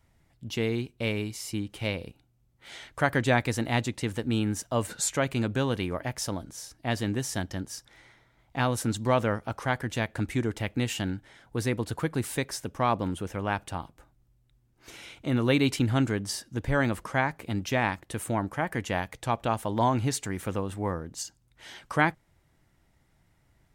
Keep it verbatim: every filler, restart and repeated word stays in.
J A C K. Crackerjack is an adjective that means of striking ability or excellence, as in this sentence. Allison's brother, a crackerjack computer technician, was able to quickly fix the problems with her laptop. In the late eighteen hundreds, the pairing of crack and jack to form crackerjack topped off a long history for those words. Crack